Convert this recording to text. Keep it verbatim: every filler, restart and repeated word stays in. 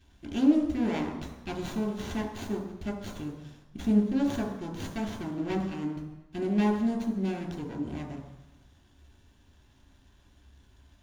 Aiming throughout at a sort of sharp-silk texture between philosophical discussion on the one hand and imaginative narrative on the other.